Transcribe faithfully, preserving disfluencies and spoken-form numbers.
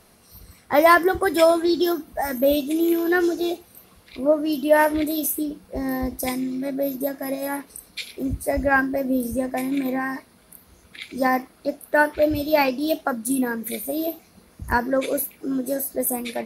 अगर आप लोग को जो वीडियो भेजनी हो ना मुझे, वो वीडियो आप मुझे इसी चैनल पे भेज दिया करें या इंस्टाग्राम पे भेज दिया करें मेरा, या टिकटॉक पे मेरी आईडी है पबजी नाम से, सही है। आप लोग उस मुझे उस पर सेंड कर